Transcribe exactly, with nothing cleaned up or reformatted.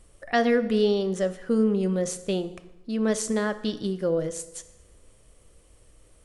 For other beings of whom you must think, you must not be egoists.